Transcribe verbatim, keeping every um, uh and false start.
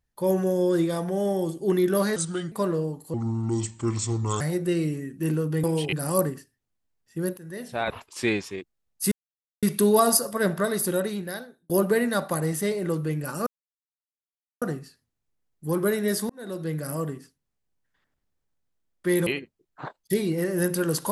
como digamos unir los X-Men con, lo- con los personajes de, de los Vengadores. ¿Sí me entendés? Exacto, sí, sí. Si, si tú vas, por ejemplo, a la historia original, Wolverine aparece en los Vengadores. Wolverine es uno de los Vengadores. Pero Sí. sí, es entre los